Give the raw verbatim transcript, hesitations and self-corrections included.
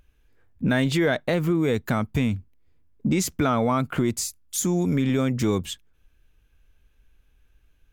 Nigeria Everywhere campaign. Dis plan wan create two million jobs.